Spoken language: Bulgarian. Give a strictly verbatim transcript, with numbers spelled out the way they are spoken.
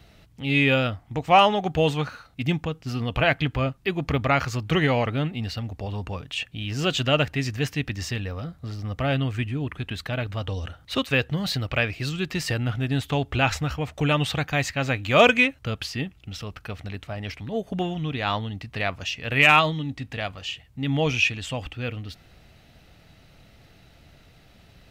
И а, буквално го ползвах един път, за да направя клипа и го пребраха за другия орган и не съм го ползвал повече. И излиза, че дадах тези двеста и петдесет лева, за да направя едно видео, от което изкарах два долара. Съответно, си направих изводите, седнах на един стол, пляснах в коляно с ръка и си казах: Георги, тъп си. Мисъл такъв, нали, това е нещо много хубаво, но реално не ти трябваше. Реално не ти трябваше. Не можеш ли софтуерно да...